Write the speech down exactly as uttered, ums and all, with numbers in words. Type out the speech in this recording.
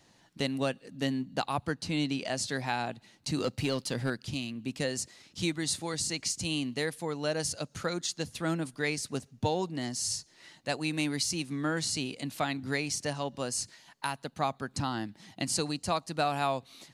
than what than the opportunity Esther had to appeal to her king. Because Hebrews four sixteen, therefore let us approach the throne of grace with boldness, that we may receive mercy and find grace to help us at the proper time. And so we talked about how